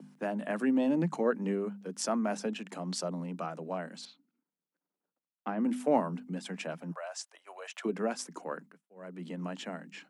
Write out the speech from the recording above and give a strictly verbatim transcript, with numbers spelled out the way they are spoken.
Then every man in the court knew that some message had come suddenly by the wires. "I am informed, Mister Chaffanbrass, that you wish to address the court before I begin my charge."